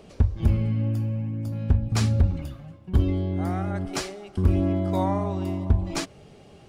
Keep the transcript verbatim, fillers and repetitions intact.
I can't keep calling you.